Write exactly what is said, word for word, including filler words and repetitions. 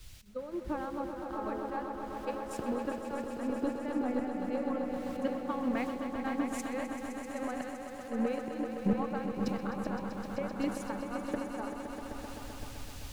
दोन थळां म्हाका आवडटात. एक समुद्र तट आनी दुसरें म्हणल्यार देवूळ. जर हांव मेकळेपणान स्थिर मनान उमेदीन मोगान जें आसा तें दीस सारकें वयता.